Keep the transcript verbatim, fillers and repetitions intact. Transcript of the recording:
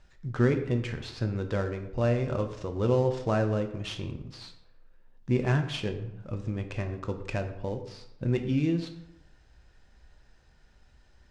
Great interest in the darting play of the little fly-like machines, the action of the mechanical catapults, and the ease